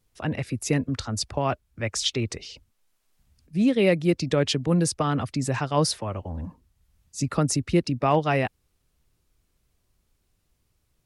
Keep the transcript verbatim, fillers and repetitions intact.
an effizientem Transport wächst stetig. Wie reagiert die Deutsche Bundesbahn auf diese Herausforderungen? Sie konzipiert die Baureihe